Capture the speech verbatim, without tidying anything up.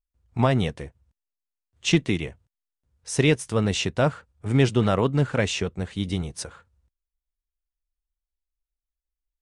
Монеты. четыре. Средства на счетах в международных расчетных единицах.